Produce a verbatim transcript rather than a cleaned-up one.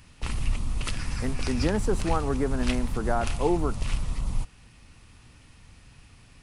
In, in Genesis one, we're given a name for God over